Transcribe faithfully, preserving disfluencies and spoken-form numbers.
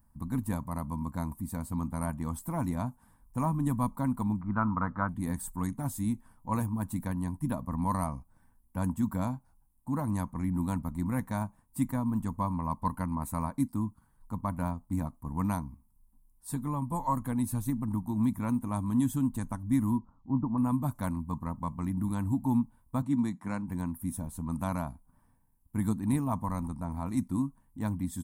Bekerja para pemegang visa sementara di Australia telah menyebabkan kemungkinan mereka dieksploitasi oleh majikan yang tidak bermoral, dan juga kurangnya perlindungan bagi mereka jika mencoba melaporkan masalah itu kepada pihak berwenang. Sekelompok organisasi pendukung migran telah menyusun cetak biru untuk menambahkan beberapa pelindungan hukum bagi migran dengan visa sementara. Berikut ini laporan tentang hal itu yang disusun